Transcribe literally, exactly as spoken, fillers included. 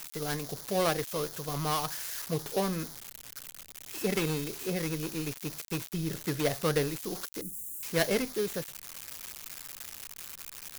sellainen niin kuin polarisoituva maa, mutta on erillisiksi siirtyviä todellisuuksia. Ja erityisesti